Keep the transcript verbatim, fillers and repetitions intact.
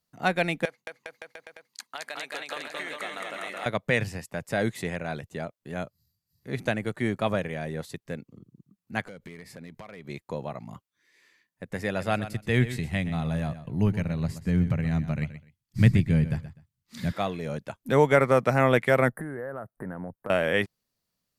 aika niinku aika niinku kyy kannalta niin aika persestä, että sä yksin heräilet ja ja yhtään niinku kyy kaveria ei ole sitten näköpiirissä niin pari viikkoa varmaan. Että siellä ja saa nyt sitten yksin hengailla ja luikerella sitten ympäri ämpäri metiköitä ja kallioita. Joku kertoo, että hän oli kerran kyy elättinä, mutta ei